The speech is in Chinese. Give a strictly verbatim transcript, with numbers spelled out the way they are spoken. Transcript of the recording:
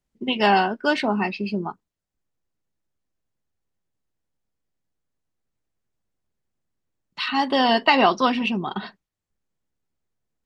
那个歌手还是什么？他的代表作是什么？